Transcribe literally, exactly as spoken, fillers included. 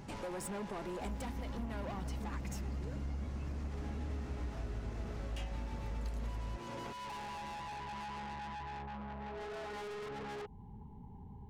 There was no body and definitely no artifact.